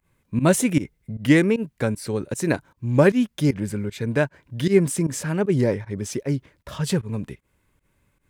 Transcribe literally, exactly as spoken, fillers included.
ꯃꯁꯤꯒꯤ gaming console ꯑꯁꯤꯅ four ꯀꯦ ꯔꯤꯖꯣꯂꯨꯁꯟꯗ ꯒꯦꯝꯁꯤꯡ ꯁꯥꯟꯅꯕ ꯌꯥꯏ ꯍꯥꯏꯕꯁꯤ ꯑꯩ ꯊꯥꯖꯕ ꯉꯝꯗꯦ꯫